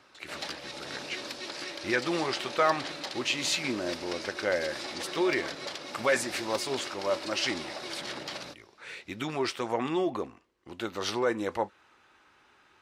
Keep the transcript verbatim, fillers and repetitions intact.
Я думаю, что там очень сильная была такая история квазифилософского отношения ко всему этому делу. И думаю, что во многом вот это желание попасть